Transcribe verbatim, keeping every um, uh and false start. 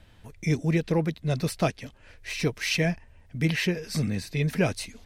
І уряд робить недостатньо, щоб ще більше знизити інфляцію.